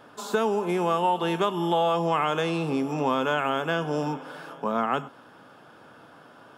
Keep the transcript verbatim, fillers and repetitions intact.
السوء وغضب الله عليهم ولعنهم وأعد